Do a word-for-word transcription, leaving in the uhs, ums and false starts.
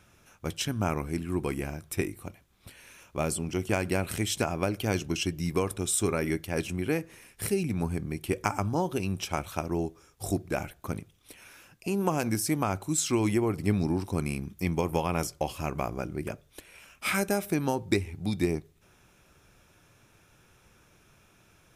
و چه مراحلی رو باید طی کنه. و از اونجا که اگر خشت اول کج باشه دیوار تا ثریا کج میره، خیلی مهمه که اعماق این چرخه رو خوب درک کنیم. این مهندسی معکوس رو یه بار دیگه مرور کنیم، این بار واقعا از آخر به اول بگم. هدف ما بهبود